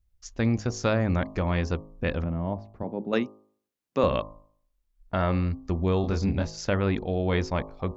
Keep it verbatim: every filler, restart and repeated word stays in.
thing to say, and that guy is a bit of an arse, probably. But um, the world isn't necessarily always like hug